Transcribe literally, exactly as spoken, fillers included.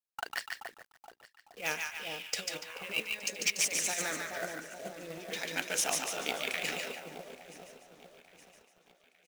Yeah, yeah, totally. totally. It's interesting because I remember when we were talking about the self-study.